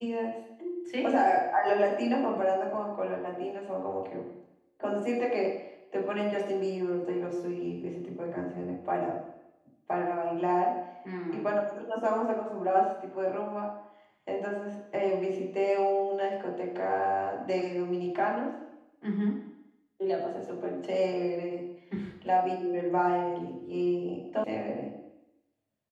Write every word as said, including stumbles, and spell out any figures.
O ¿Sí? sea, a los latinos, comparando con, con los latinos, son como que, con decirte que te ponen Justin Bieber, Taylor Swift, ese tipo de canciones para, para bailar. Y Mm, bueno, nosotros no estábamos acostumbrados a ese tipo de rumba. Entonces eh, visité una discoteca de dominicanos ujú. y la pasé súper chévere. La vi, el baile, y todo chévere.